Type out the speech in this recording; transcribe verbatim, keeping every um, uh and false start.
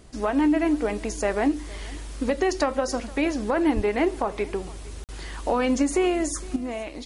one hundred twenty-seven with a stop loss of rupees one hundred forty-two. O N G C is uh,